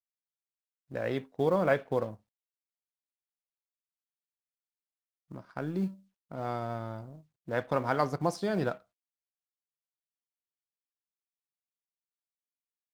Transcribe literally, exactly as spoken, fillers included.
لعيب كورة، لعيب كورة. محلي. آه... لعيب كورة محلي قصدك مصري يعني؟ لا.